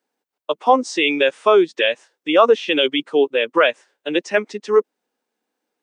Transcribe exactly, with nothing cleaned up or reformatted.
Upon seeing their foe's death, the other shinobi caught their breath, and attempted to repel